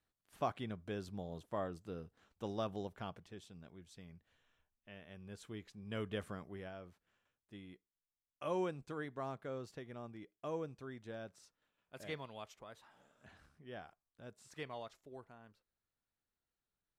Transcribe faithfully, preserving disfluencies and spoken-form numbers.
fucking abysmal as far as the, the level of competition that we've seen. And, and this week's no different. We have the oh and three Broncos taking on the oh and three Jets. That's a game I want to watch twice. Yeah. That's, that's a game I'll watch four times.